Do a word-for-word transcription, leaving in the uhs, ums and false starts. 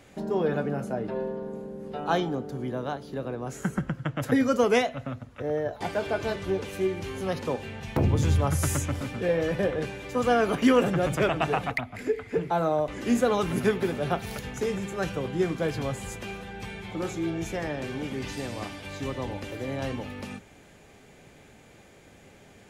人を選びなさい。愛の扉が開かれますということで、えー、温かく誠実な人を募集します、えー、詳細は概要欄になっちゃうんであのインスタの方で ディーエム くれたら誠実な人を ディーエム 返します。今年にせんにじゅういちねんは仕事も恋愛も